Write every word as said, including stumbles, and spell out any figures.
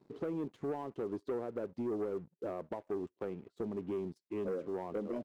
playing in Toronto, they still had that deal where uh, Buffalo was playing so many games in oh, yeah. Toronto.